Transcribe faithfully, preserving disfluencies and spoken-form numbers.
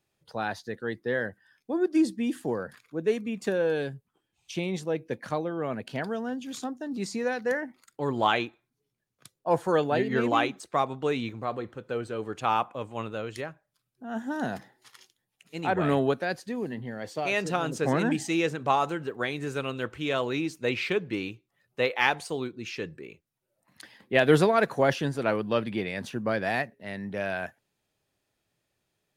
plastic right there. What would these be for? Would they be to change like the color on a camera lens or something? Do you see that there? Or light? Oh, for a light? Your, your lights probably. You can probably put those over top of one of those. Yeah. Uh huh. Anyway. I don't know what that's doing in here. I saw. Anton says corner. N B C isn't bothered that Reigns isn't on their P L Es. They should be. They absolutely should be. Yeah, there's a lot of questions that I would love to get answered by that, and uh,